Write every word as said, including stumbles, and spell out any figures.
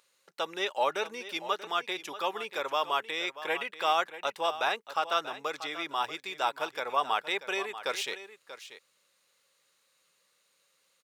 તમને ઓર્ડરની કિંમત માટે ચૂકવણી કરવા માટે ક્રેડિટ કાર્ડ અથવા બેંક ખાતા નંબર જેવી માહિતી દાખલ કરવા માટે પ્રેરિત કરશે.